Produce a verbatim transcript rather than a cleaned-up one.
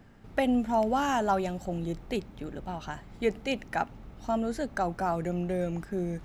เป็นเพราะว่าเรายังคงยึดติดอยู่หรือเปล่าคะยึดติดกับความรู้สึกเก่าๆเดิมๆคือ